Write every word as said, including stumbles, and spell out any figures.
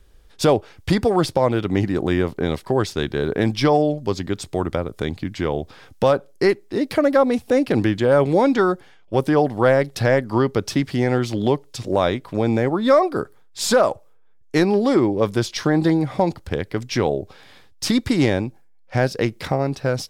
So people responded immediately, and of course they did. And Joel was a good sport about it. Thank you, Joel. But it, it kind of got me thinking, B J. I wonder what the old ragtag group of T P Ners looked like when they were younger. So, in lieu of this trending hunk pic of Joel, T P N has a contest